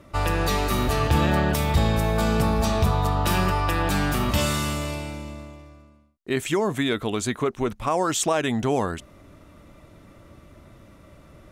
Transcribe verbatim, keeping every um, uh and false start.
If your vehicle is equipped with power sliding doors,